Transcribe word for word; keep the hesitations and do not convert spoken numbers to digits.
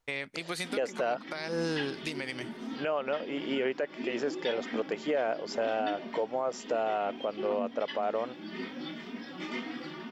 Eh, y pues siento ya que está. Como tal... Dime, dime. No, no, y, y ahorita que dices que los protegía, o sea, ¿cómo hasta cuando atraparon